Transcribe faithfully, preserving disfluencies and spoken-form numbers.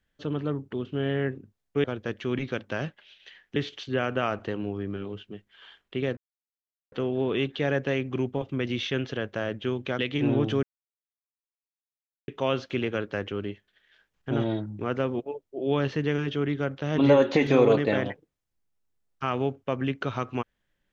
तो मतलब तो उसमें कोई करता है, चोरी करता है। लिस्ट ज्यादा आते हैं मूवी में उसमें। ठीक है। तो वो एक क्या रहता है, एक ग्रुप ऑफ मैजिशियंस रहता है जो क्या, लेकिन वो हम्म। चोरी कॉज के लिए करता है चोरी। है ना। हम्म। मतलब वो वो ऐसे जगह चोरी करता है मतलब अच्छे जिन चोर लोगों ने होते हैं वो। पहले, हाँ वो पब्लिक का हक